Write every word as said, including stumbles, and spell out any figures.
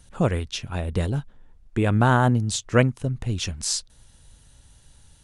Courage, Iadilla. Be a man in strength and patience.